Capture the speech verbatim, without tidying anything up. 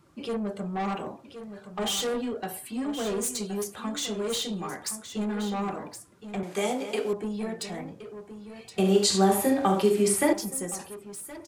Begin with a model. I'll show you a few ways to use punctuation marks in our model, and then it will be your turn. In each lesson, I'll give you sentences